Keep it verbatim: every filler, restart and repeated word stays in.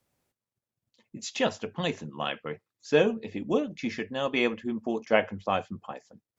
It's just a Python library, so if it worked you should now be able to import Dragonfly from Python.